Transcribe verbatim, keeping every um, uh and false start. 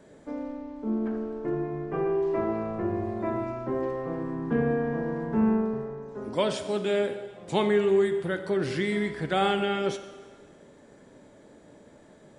Gospode, pomiluj preko živih rana